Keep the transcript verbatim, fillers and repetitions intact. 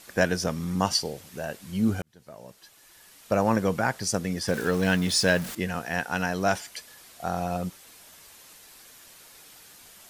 that is a muscle that you have developed. But I want to go back to something you said early on. You said, you know, and, and I left, uh,